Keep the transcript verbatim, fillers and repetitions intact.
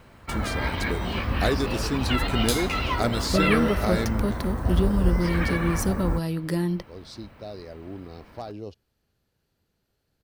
Two sides, but either the sins you've committed, I'm a sinner, I'm...